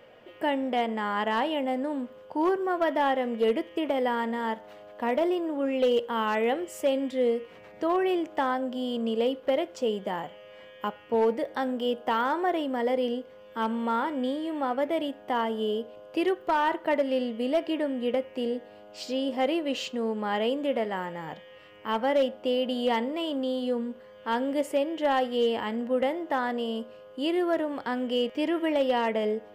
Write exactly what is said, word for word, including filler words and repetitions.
கண்ட நாராயணனும் கூர்மவதாரம் எடுத்திடலானார். கடலின் உள்ளே ஆழம் சென்று தோளில் தாங்கி நிலை பெறச் செய்தார். அப்போது அங்கே தாமரை மலரில், அம்மா நீயும் அவதரித்தாயே, திருப்பார்கடலில் விலகிடும் இடத்தில் ஸ்ரீஹரி விஷ்ணு மறைந்திடலானார். அவரை தேடி அன்னை நீயும் அங்கு சென்றாயே, அன்புடன் தானே இருவரும் அங்கே திருவிளையாடல்